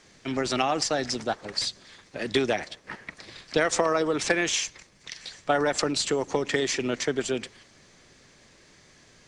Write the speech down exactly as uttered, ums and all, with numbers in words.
Members on all sides of the House uh, do that. Therefore, I will finish by reference to a quotation attributed